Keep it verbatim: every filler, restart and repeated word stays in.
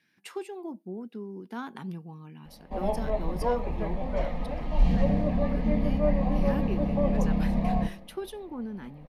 초중고 모두 다 남녀공학을 나왔어요. 여자 여자하고 여고 다 합쳐서. 그런데 대학이 왜 여자만 그러니까 초중고는 아니었고